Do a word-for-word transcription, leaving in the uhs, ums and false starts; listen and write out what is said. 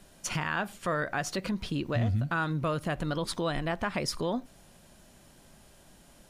have for us to compete with, mm-hmm. um, both at the middle school and at the high school.